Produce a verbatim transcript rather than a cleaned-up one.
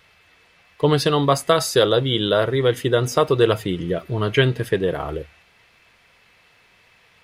Come se non bastasse, alla villa arriva il fidanzato della figlia, un agente federale.